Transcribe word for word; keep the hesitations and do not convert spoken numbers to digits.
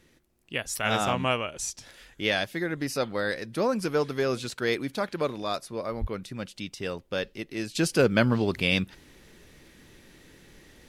Yes, that is um, on my list. Yeah, I figured it'd be somewhere. Dwellings of Eldervale is just great. We've talked about it a lot, so I won't go into too much detail, but it is just a memorable game.